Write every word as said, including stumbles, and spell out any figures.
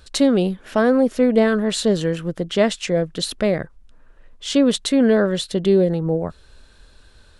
Toomey finally threw down her scissors with a gesture of despair. She was too nervous to do any more.